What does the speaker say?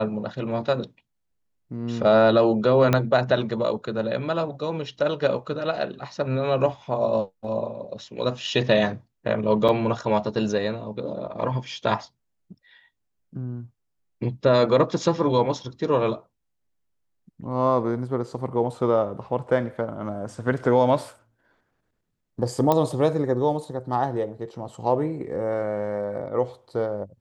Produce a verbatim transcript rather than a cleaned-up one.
المناخ المعتدل. امم. فلو الجو هناك بقى تلج بقى وكده، لا اما لو الجو مش تلج او كده، لا الاحسن ان انا اروح آه، آه، اسمه ده في الشتاء يعني، فاهم؟ لو الجو مناخ معتدل زينا او كده اروح في الشتاء احسن. امم. انت جربت تسافر جوه مصر كتير ولا لا؟ اه، بالنسبة للسفر جوه مصر ده ده حوار تاني فعلا. انا سافرت جوه مصر، بس معظم السفرات اللي كانت جوه مصر كانت مع اهلي يعني، ما كانتش مع صحابي. آه رحت